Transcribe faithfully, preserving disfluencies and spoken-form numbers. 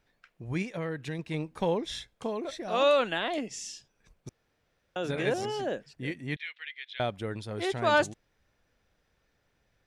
We are drinking Kolsch. Kolsch, yeah. Oh, nice. That was that good. You, you do a pretty good job, Jordan. So I was it trying was... to.